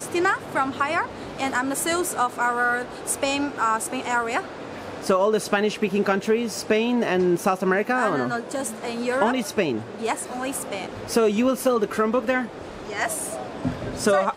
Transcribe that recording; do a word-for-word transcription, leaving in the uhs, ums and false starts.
Christina from Haier, and I'm the sales of our Spain uh, Spain area. So all the Spanish-speaking countries, Spain and South America? Uh, or no, no, no, just in Europe. Only Spain? Yes, only Spain. So you will sell the Chromebook there? Yes. So